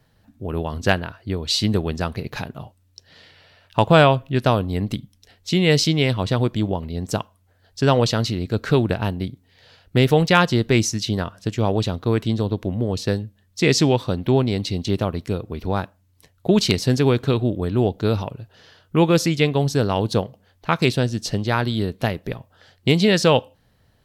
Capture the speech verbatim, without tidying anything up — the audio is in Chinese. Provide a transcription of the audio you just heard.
我的网站啊又有新的文章可以看了哦。好快哦，又到了年底，今年的新年好像会比往年早，这让我想起了一个客户的案例。每逢佳节倍思亲啊，这句话我想各位听众都不陌生，这也是我很多年前接到的一个委托案。姑且称这位客户为洛哥好了。洛哥是一间公司的老总，他可以算是成家立业的代表。年轻的时候